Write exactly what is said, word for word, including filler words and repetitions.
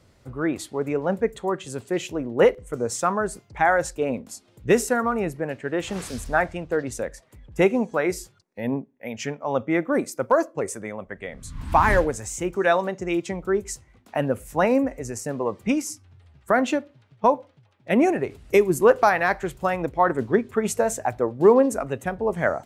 Greece, where the Olympic torch is officially lit for the summer's Paris Games. This ceremony has been a tradition since nineteen thirty-six, taking place in ancient Olympia, Greece, the birthplace of the Olympic Games. Fire was a sacred element to the ancient Greeks, and the flame is a symbol of peace, friendship, hope, and unity. It was lit by an actress playing the part of a Greek priestess at the ruins of the Temple of Hera.